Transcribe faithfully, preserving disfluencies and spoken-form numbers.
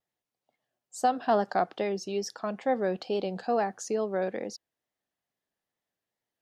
Some helicopters use contra-rotating coaxial rotors.